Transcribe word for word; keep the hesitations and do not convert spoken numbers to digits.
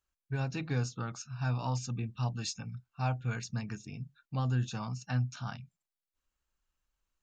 Rodriguez's works have also been published in "Harper's Magazine", "Mother Jones", and "Time".